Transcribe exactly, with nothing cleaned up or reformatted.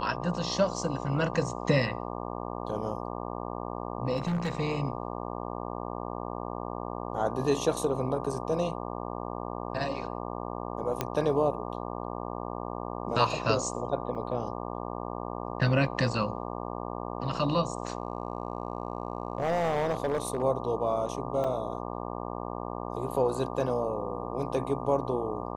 وعديت الشخص اللي في المركز التاني. تمام. بقيت انت فين؟ عديت الشخص اللي في المركز التاني، ايوه يبقى في التاني برضه. ما انا صح يا خدت اسطى، ما خدت مكان. انت مركز اهو. انا خلصت. اه وانا خلصت برضه، بقى اشوف بقى اجيب فوازير تاني و... وانت تجيب برضه